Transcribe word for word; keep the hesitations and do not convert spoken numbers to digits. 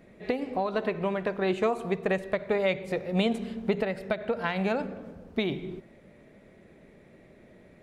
all the trigonometric ratios with respect to x, means with respect to angle P.